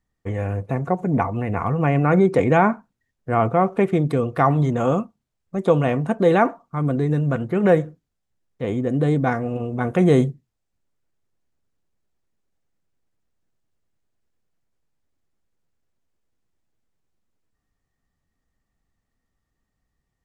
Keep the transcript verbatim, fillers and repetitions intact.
rồi ờ, Tam Cốc Bích Động này nọ lúc mà em nói với chị đó, rồi có cái phim Trường Công gì nữa. Nói chung là em thích đi lắm, thôi mình đi Ninh Bình trước đi. Chị định đi bằng bằng cái gì?